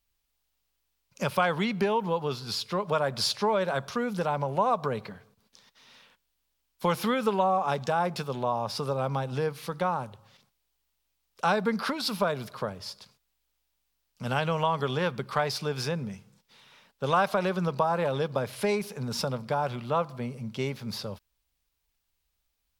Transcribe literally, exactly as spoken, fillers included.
If I rebuild what was destroyed, what I destroyed, I prove that I'm a lawbreaker. For through the law, I died to the law so that I might live for God. I have been crucified with Christ, and I no longer live, but Christ lives in me. The life I live in the body, I live by faith in the Son of God who loved me and gave himself.